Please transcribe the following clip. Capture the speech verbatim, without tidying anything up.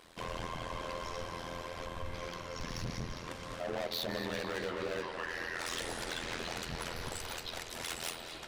I watched someone land right over there.